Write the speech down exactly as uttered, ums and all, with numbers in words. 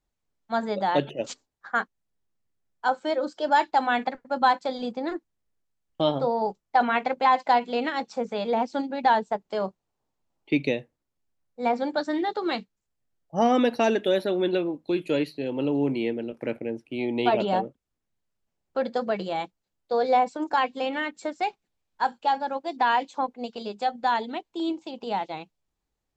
मजेदार। अच्छा। हाँ। अब फिर उसके बाद टमाटर पे बात चल रही थी ना, हाँ हाँ। तो टमाटर प्याज काट लेना अच्छे से, लहसुन भी डाल सकते हो। ठीक है। लहसुन पसंद है तुम्हें? हाँ मैं खा लेता हूँ, ऐसा मतलब कोई चॉइस मतलब वो नहीं है, मतलब प्रेफरेंस की नहीं खाता बढ़िया, मैं। फिर तो बढ़िया है। तो लहसुन काट लेना अच्छे से। अब क्या करोगे, दाल छोंकने के लिए जब दाल में तीन सीटी आ जाए,